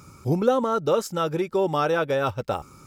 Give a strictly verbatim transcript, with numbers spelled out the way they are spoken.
હુમલામાં દસ નાગરિકો માર્યા ગયા હતા.